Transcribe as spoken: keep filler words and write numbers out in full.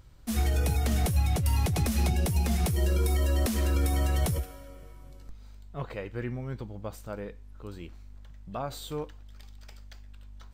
Ok, per il momento può bastare così. Basso.